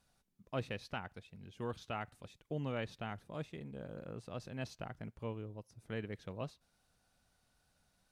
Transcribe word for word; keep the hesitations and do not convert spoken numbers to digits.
als jij staakt, als je in de zorg staakt, of als je het onderwijs staakt, of als je in de, als, als N S staakt en de ProRail, wat verleden week zo was,